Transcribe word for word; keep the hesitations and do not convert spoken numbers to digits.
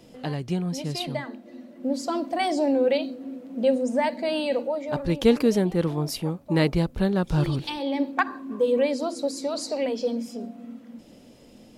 à la dénonciation. Nous sommes très honorés de vous accueillir aujourd'hui. Après quelques interventions, Nadia prend la parole. L'impact des réseaux sociaux sur les jeunes filles.